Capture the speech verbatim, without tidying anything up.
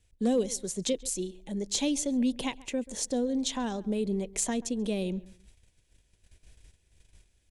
Lois was the gypsy, and the chase and recapture of the stolen child made an exciting game.